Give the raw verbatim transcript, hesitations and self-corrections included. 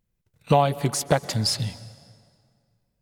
Life expectancy.